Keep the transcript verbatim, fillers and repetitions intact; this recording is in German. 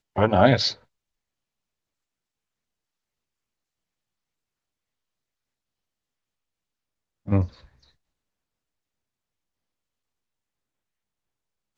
Voll nice. Hm.